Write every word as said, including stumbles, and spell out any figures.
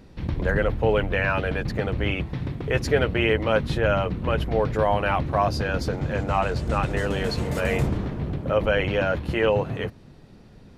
They're going to pull him down, and it's going to be it's going to be a much uh, much more drawn out process, and, and not as not nearly as humane of a uh, kill. If